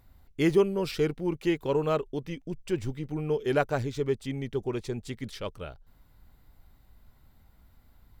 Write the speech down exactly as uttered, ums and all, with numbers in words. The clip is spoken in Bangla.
এ জন্য শেরপুরকে করোনার অতি উচ্চ ঝুঁকিপূর্ণ এলাকা হিসেবে চিহ্নিত করেছেন চিকিৎসকরা